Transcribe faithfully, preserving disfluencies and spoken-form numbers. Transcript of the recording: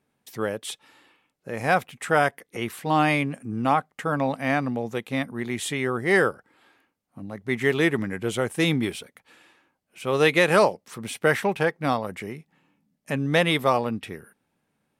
threats, they have to track a flying nocturnal animal they can't really see or hear, unlike B J Leiderman, who does our theme music. So they get help from special technology and many volunteers.